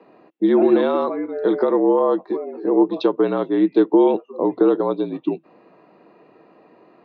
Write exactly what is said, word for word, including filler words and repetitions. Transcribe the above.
Hirigunea elkargoak egokitzapenak egiteko aukerak ematen ditu.